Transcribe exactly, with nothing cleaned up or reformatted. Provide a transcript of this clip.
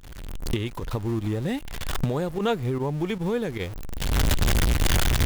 এই কথাবোৰ উলিয়ালে মই আপোনাক হেৰুৱাম বুলি ভয় লাগে।